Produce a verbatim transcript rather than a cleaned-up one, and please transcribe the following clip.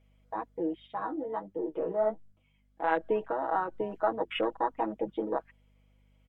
Có từ sáu mươi lăm tuổi trở lên. À, tuy có à, tuy có một số khó khăn trong sinh hoạt